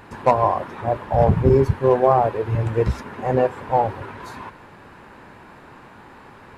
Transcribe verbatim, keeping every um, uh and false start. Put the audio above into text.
Bath had always provided him with enough arms.